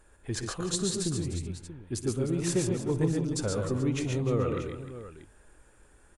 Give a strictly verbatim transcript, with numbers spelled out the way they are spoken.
His closeness to me is the very thing that will hinder the tail from reaching him early.